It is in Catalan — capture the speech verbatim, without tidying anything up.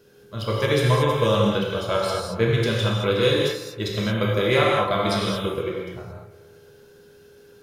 Les bacteris mòbils poden desplaçar-se, bé mitjançant flagells i escament bacterià o canvis en la flotabilitat.